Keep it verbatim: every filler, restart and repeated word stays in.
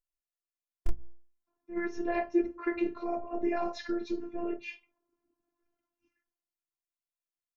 There is an active cricket club on the outskirts of the village.